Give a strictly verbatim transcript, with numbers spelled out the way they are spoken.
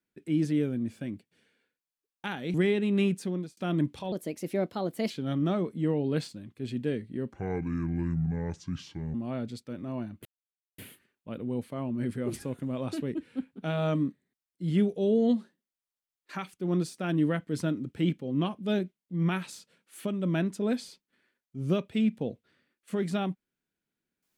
easier than you think. I really need to understand in politics, if you're a politician, I know you're all listening, because you do. You're a part of the Illuminati, so... Am I? I just don't know I am. Like the Will Ferrell movie I was talking about last week. Um, you all have to understand you represent the people, not the mass fundamentalists, the people. For example,